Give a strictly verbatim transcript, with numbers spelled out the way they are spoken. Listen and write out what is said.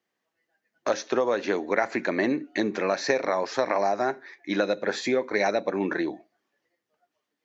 Es troba geogràficament entre la serra o serralada i la depressió creada per un riu.